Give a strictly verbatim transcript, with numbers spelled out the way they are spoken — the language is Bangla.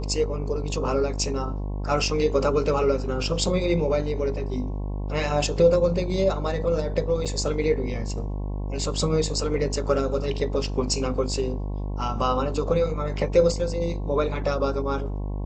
যে কোন কোনো কিছু ভালো লাগছে না, কারোর সঙ্গে কথা বলতে ভালো লাগছে না, সবসময় ওই মোবাইল নিয়ে পড়ে থাকি। মানে আহ, সত্যি কথা বলতে গিয়ে আমার এখন লাইফটা পুরো ওই সোশ্যাল মিডিয়া ঢুকে আছে। মানে সবসময় ওই সোশ্যাল মিডিয়া চেক করা, কোথায় কে পোস্ট করছে না করছে, আহ, বা মানে যখনই ওই মানে খেতে বসলে সেই মোবাইল ঘাঁটা, বা তোমার